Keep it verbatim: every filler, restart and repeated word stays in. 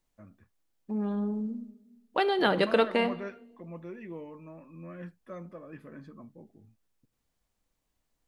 Mm, bueno, no, yo creo Bueno, como que te, como te digo, no, no es tanta la diferencia tampoco.